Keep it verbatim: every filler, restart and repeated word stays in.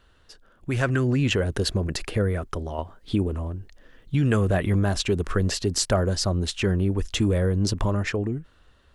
"We have no leisure at this moment to carry out the law," he went on. "You know that your master the prince did start us on this journey with two errands upon our shoulders.